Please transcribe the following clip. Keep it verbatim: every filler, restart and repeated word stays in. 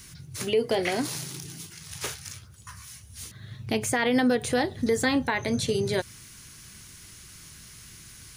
blue color. Next, saree number twelve, design pattern changer.